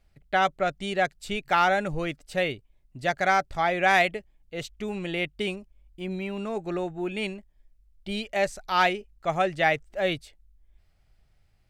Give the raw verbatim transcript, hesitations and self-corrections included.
एकटा प्रतिरक्षी कारण होइत छै जकरा थाइरॉइड स्टिम्युलेटिंग इम्यूनोग्लोबुलिन टीएसआइ कहल जाइत अछि।